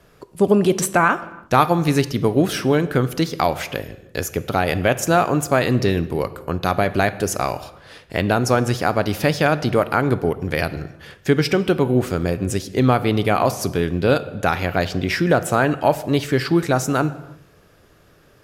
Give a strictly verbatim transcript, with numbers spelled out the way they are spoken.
Worum geht es da? Darum, wie sich die Berufsschulen künftig aufstellen. Es gibt drei in Wetzlar und zwei in Dillenburg und dabei bleibt es auch. Ändern sollen sich aber die Fächer, die dort angeboten werden. Für bestimmte Berufe melden sich immer weniger Auszubildende, daher reichen die Schülerzahlen oft nicht für Schulklassen an